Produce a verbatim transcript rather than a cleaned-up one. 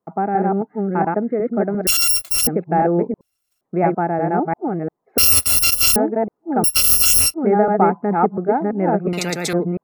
వ్యాపారాలను అర్థం చేసుకోవడం చెప్పారు. వ్యాపారాలను లేదా పార్ట్నర్షిప్ గా నిర్వహించవచ్చు.